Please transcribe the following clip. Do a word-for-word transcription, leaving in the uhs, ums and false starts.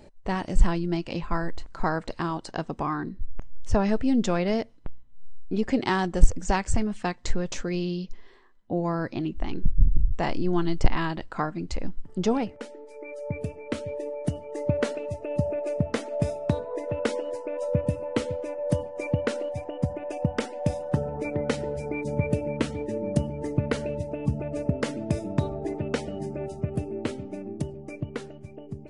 That is how you make a heart carved out of a barn. So I hope you enjoyed it. You can add this exact same effect to a tree or anything that you wanted to add carving to. Enjoy!